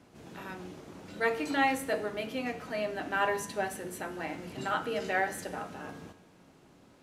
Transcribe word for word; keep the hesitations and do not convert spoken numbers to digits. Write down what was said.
Um, recognize that we're making a claim that matters to us in some way, and we cannot be embarrassed about that.